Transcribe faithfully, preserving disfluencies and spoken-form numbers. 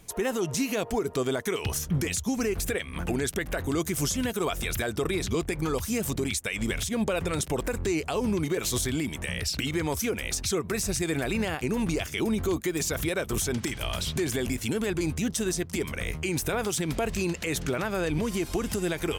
Esperado llega a Puerto de la Cruz. Descubre Extreme, un espectáculo que fusiona acrobacias de alto riesgo, tecnología futurista y diversión para transportarte a un universo sin límites. Vive emociones, sorpresas y adrenalina en un viaje único que desafiará tus sentidos. Desde el diecinueve al veintiocho de septiembre, instalados en Parking Explanada del Muelle Puerto de la Cruz.